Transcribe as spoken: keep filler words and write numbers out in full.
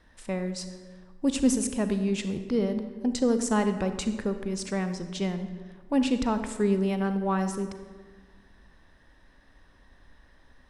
affairs, which Missus Kebby usually did, until excited by too copious drams of gin, when she talked freely and unwisely